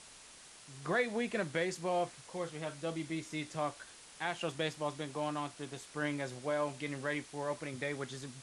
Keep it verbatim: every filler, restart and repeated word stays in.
Great weekend of baseball. Of course, we have W B C talk. Astros baseball has been going on through the spring as well, getting ready for opening day, which is